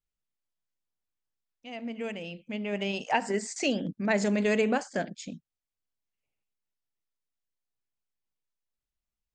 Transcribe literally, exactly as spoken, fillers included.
É, melhorei, melhorei. Às vezes sim, mas eu melhorei bastante.